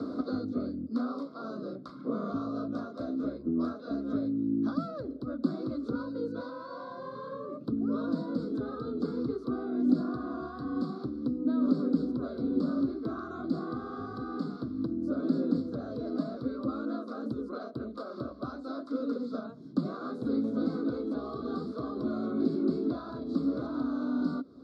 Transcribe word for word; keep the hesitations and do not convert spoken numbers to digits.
The drink, no other. We're all about that drink. What's that drink? Hey! We're bringing trophies back. Go ahead and throw and drink is where it's at. No, we're just playing, yo, we got our back. So here to tell you, every one of us is repping from the box up to the shot. Yeah, our six family told us, don't worry, we got you right.